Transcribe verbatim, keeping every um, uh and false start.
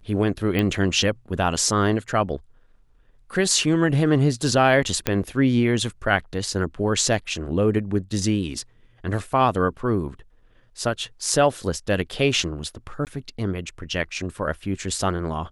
he went through internship without a sign of trouble. Chris humored him in his desire to spend three years of practice in a poor section loaded with disease, and her father approved. Such selfless dedication was the perfect image projection for a future son-in-law.